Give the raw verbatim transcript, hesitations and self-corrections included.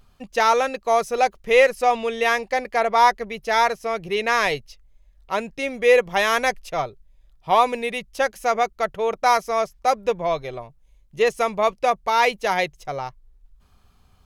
चालन कौशलक फेरसँ मूल्यांकन करबाक विचारसँ घृणा अछि। अन्तिम बेर भयानक छल। हम निरीक्षक सभक कठोरतासँ स्तब्ध भऽ गेलहुँ जे सम्भवतः पाइ चाहैत छलाह।